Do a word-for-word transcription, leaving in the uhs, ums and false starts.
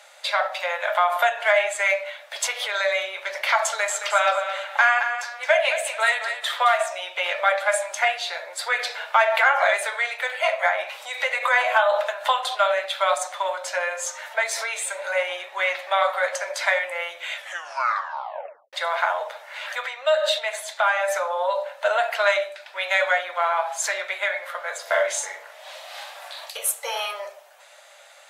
champion of our fundraising, particularly with the Catalyst Club, and you've only exploded twice, Nibi, at my presentations, which I gather is a really good hit rate. You've been a great help and font of knowledge for our supporters, most recently with Margaret and Tony, who need your help. You'll be much missed by us all, but luckily we know where you are, so you'll be hearing from us very soon. It's been